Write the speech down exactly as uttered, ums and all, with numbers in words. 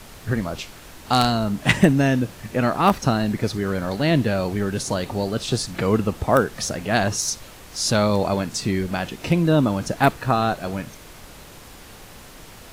pretty much. Um, and then in our off time, because we were in Orlando, we were just like, well, let's just go to the parks, I guess. So I went to Magic Kingdom, I went to Epcot, I went